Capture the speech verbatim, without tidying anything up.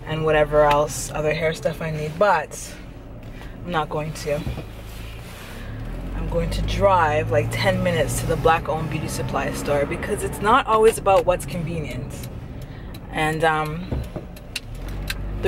and whatever else other hair stuff I need, but I'm not going to. I'm going to drive like ten minutes to the black owned beauty supply store because it's not always about what's convenient. And um